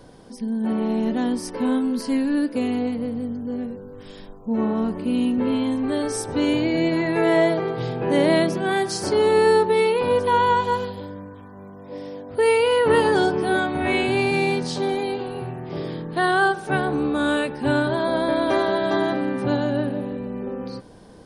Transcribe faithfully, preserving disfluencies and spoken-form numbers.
So let us come together, walking in the Spirit. There's much to be done. We will come reaching out from our comfort.